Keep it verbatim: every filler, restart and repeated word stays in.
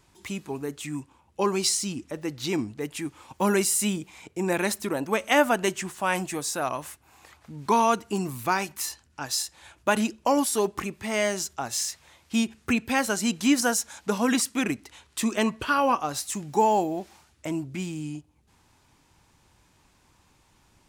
people that you always see at the gym, that you always see in a restaurant, wherever that you find yourself, God invites us, but He also prepares us. He prepares us. He gives us the Holy Spirit to empower us to go and be